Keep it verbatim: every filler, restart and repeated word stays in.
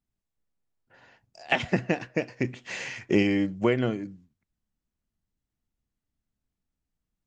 Eh, bueno,